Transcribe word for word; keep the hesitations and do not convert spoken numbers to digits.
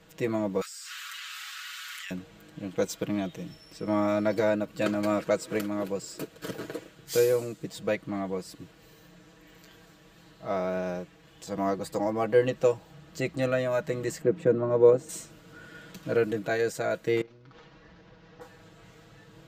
Ito yung mga boss. Yan, yung clutch spring natin. Sa mga naghahanap dyan ng mga clutch spring mga boss. Ito yung pitch bike mga boss. At uh, sa mga gustong umorder nito, check nyo lang yung ating description mga boss. Meron din tayo sa ating